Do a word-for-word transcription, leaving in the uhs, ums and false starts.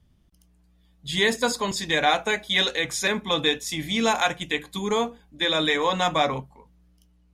Ĝi estas konsiderata kiel ekzemplo de civila arkitekturo de la leona baroko.